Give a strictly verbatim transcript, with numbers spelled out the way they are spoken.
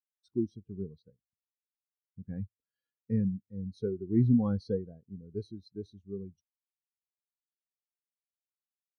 exclusive to real estate. Okay, and and so the reason why I say that, you know, this is this is really